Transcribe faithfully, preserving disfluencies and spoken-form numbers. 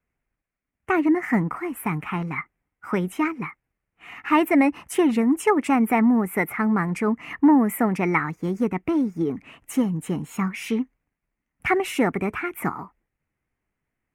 大人们很快散开了，回家了。孩子们却仍旧站在暮色苍茫中，目送着老爷爷的背影渐渐消失。他们舍不得他走。